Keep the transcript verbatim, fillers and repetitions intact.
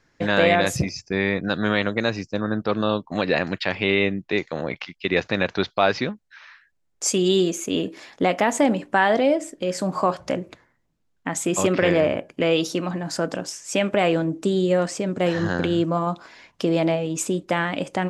Y nada, y Esperas. naciste, na- me imagino que naciste en un entorno como ya de mucha gente, como de que querías tener tu espacio. Sí, sí. La casa de mis padres es un hostel. Así Ok. siempre le, le dijimos nosotros. Siempre hay un tío, siempre hay un Ajá. primo que viene de visita. Están